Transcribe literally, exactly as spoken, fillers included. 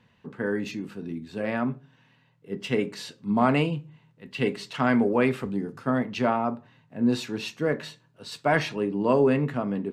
prepares you for the exam. It takes money, it takes time away from your current job, and this restricts especially low-income individuals